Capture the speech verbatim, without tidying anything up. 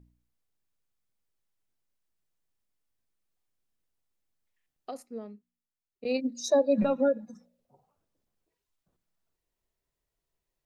اصلا ايه الشغل ده برضه؟